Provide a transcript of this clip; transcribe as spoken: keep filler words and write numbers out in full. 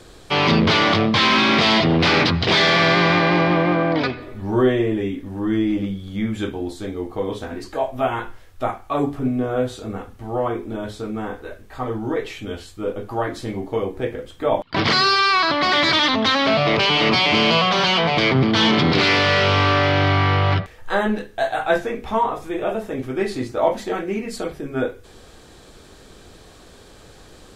Really, really usable single coil sound. It's got that that openness and that brightness and that, that kind of richness that a great single coil pickup's got. And I think part of the other thing for this is that obviously I needed something that